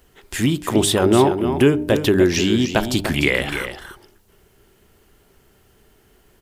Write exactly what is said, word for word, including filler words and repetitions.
puis concernant deux pathologies particulières.